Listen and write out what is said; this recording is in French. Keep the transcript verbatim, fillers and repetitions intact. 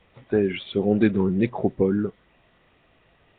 cortège se rendait dans la nécropole.